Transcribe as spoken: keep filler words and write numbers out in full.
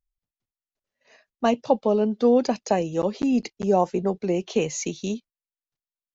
Mae pobl yn dod ata i o hyd i ofyn o ble ces i hi.